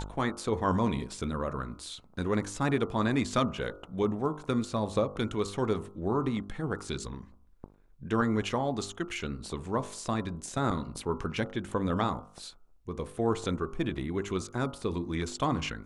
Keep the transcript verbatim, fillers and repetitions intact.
quite so harmonious in their utterance, and when excited upon any subject, would work themselves up into a sort of wordy paroxysm, during which all descriptions of rough-sided sounds were projected from their mouths, with a force and rapidity which was absolutely astonishing.